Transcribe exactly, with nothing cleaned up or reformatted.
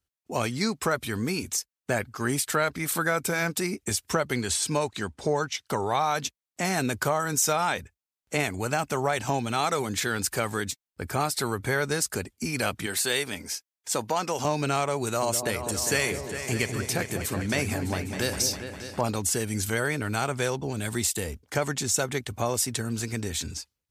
While you prep your meats, that grease trap you forgot to empty is prepping to smoke your porch, garage, and the car inside. And without the right home and auto insurance coverage, the cost to repair this could eat up your savings. So bundle home and auto with Allstate to save and get protected from mayhem like this. Bundled savings vary and are not available in every state. Coverage is subject to policy terms and conditions.